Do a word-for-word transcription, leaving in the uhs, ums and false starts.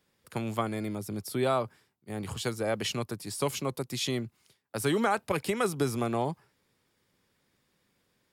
כמובן אין עם מה זה מצויר, אני חושב זה היה בשנות, סוף שנות ה-תשעים, אז היו מעט פרקים אז בזמנו,